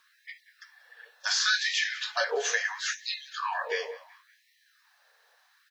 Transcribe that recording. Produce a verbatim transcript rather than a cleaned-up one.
The thirty-two I offer you three hour game.